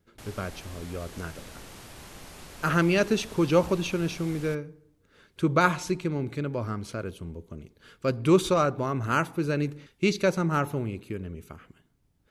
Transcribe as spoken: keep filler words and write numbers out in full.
به بچه ها یاد ندادن. اهمیتش کجا خودشو نشون میده؟ تو بحثی که ممکنه با همسرتون بکنید و دو ساعت با هم حرف بزنید، هیچ کس هم حرف اون یکی رو نمیفهمه.